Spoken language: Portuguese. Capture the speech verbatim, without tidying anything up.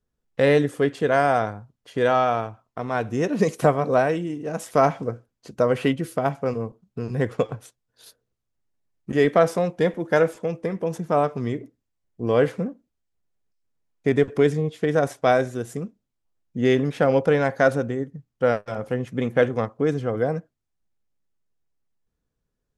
É, ele foi tirar, tirar a madeira, né, que tava lá e as farpas. Tava cheio de farpa no, no negócio. E aí passou um tempo, o cara ficou um tempão sem falar comigo. Lógico, né? E depois a gente fez as pazes assim. E aí ele me chamou pra ir na casa dele, pra, pra gente brincar de alguma coisa, jogar, né?